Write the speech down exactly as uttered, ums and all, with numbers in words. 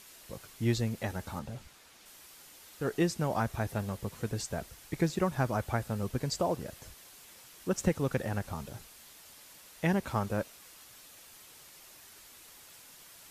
notebook using Anaconda. There is no IPython notebook for this step because you don't have IPython notebook installed yet. Let's take a look at Anaconda. Anaconda